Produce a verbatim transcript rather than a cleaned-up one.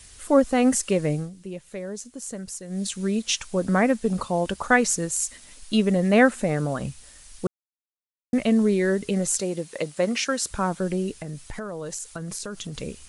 For Thanksgiving, the affairs of the Simpsons reached what might have been called a crisis, even in their family, and reared in a state of adventurous poverty and perilous uncertainty.